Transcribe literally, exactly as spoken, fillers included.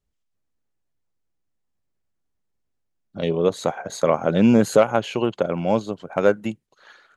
ايوه، ده الصح الصراحه، لان الصراحه الشغل بتاع الموظف والحاجات دي